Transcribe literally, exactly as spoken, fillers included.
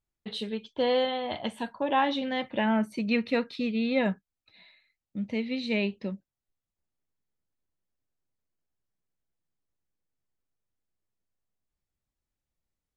Eu tive que ter essa coragem, né, pra seguir o que eu queria. Não teve jeito.